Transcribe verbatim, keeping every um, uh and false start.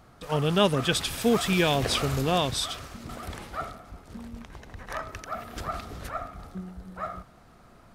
On another, just forty yards from the last.